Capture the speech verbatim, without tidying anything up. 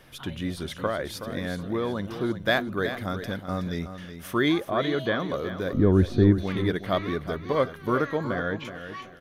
to Jesus Christ, and we'll include that great content on the free audio download that you'll receive when you get a copy of their book, Vertical Marriage,